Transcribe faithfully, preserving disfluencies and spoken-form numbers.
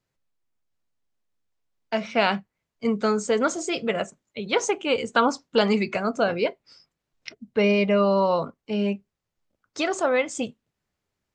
Ajá. Entonces, no sé si, verás, eh, yo sé que estamos planificando todavía, pero eh, quiero saber si